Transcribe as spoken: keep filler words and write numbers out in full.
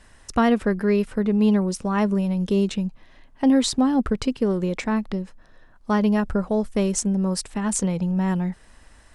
In spite of her grief, her demeanor was lively and engaging, and her smile particularly attractive, lighting up her whole face in the most fascinating manner.